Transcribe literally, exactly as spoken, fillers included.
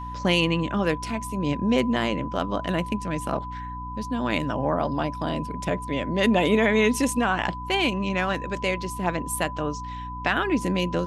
complaining, oh, they're texting me at midnight and blah, blah. And I think to myself, there's no way in the world my clients would text me at midnight. You know what I mean? It's just not a thing, you know, but they just haven't set those boundaries and made those